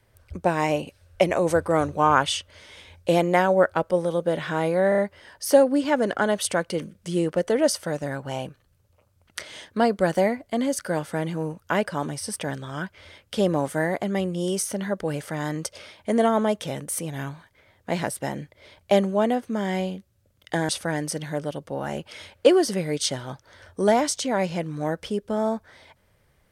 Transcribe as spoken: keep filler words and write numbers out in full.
by an overgrown wash. And now we're up a little bit higher, so we have an unobstructed view, but they're just further away. My brother and his girlfriend, who I call my sister-in-law, came over, and my niece and her boyfriend, and then all my kids, you know, my husband, and one of my uh, friends and her little boy. It was very chill. Last year I had more people,